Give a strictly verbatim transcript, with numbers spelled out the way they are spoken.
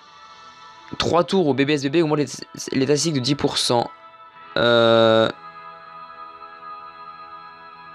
trois tours au B B S B B augmente l'état cycle de dix pour cent. Euh...